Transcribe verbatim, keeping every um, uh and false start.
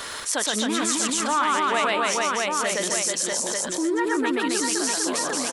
Such a nasty, dry way, way, way, way, say this will never make you successful.